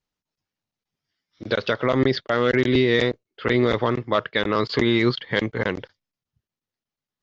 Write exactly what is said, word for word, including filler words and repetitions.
The chakram is primarily a throwing weapon, but can also be used hand-to-hand.